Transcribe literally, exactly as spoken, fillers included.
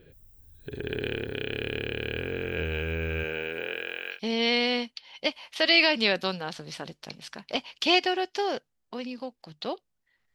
えー、え、それ以外にはどんな遊びされてたんですか？え、軽泥と鬼ごっこと